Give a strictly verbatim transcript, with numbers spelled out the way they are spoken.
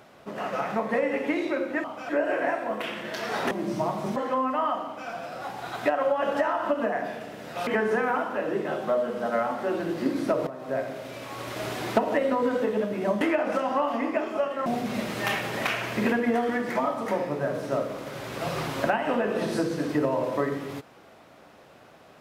Okay, to keep him, get rid of that one. What's going on? Got to watch out for that. Because they're out there. They got brothers that are out there that do stuff like that. Don't they know that they're going to be held? He got something wrong. He got something wrong. You're going to be held responsible for that stuff. And I ain't going to let your sisters get all free.